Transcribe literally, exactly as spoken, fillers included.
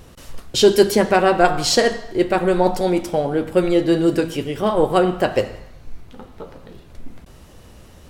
Je te tiens par la barbichette et par le menton mitron. Le premier de nous deux qui rira aura une tapette.